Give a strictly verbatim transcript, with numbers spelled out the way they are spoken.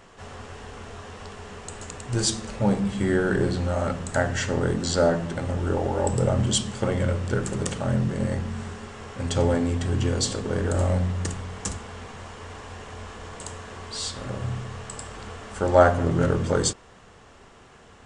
This point here is not actually exact in the real world, but I'm just putting it up there for the time being until I need to adjust it later on. So, for lack of a better place.